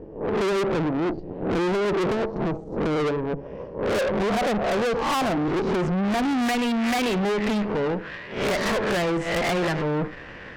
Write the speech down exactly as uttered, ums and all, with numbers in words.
away from it, and Lord, we don't have to, uh, we have a, a real challenge, which is many, many, many more people get top grades at A level